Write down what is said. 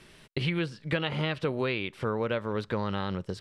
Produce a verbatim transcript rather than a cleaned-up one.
he was gonna have to wait for whatever was going on with this